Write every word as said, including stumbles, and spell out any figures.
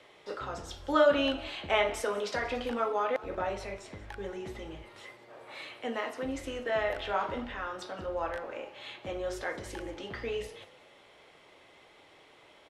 It causes bloating, and so when you start drinking more water, your body starts releasing it. And that's when you see the drop in pounds from the water weight, and you'll start to see the decrease.